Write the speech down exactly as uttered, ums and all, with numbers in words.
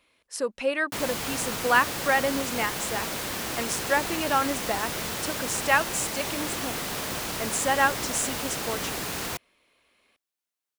So Peter put a piece of black bread in his knapsack, and strapping it on his back, took a stout stick in his hand, and set out to seek his fortune.